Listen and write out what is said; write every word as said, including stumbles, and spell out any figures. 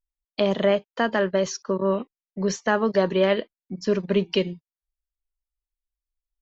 È retta dal vescovo Gustavo Gabriel Zurbriggen.